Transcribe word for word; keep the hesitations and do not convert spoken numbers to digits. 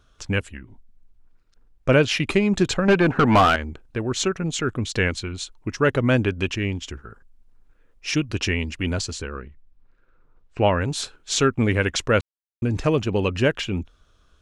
nephew. But as she came to turn it in her mind, there were certain circumstances which recommended the change to her, should the change be necessary. Florence certainly had expressed an intelligible objection